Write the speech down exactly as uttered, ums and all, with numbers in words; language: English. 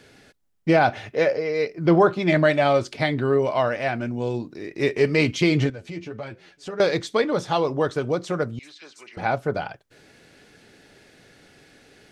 Yeah, it, it, the working name right now is Kangaroo R M, and will it, it may change in the future, but sort of explain to us how it works. Like, what sort of uses would you have for that?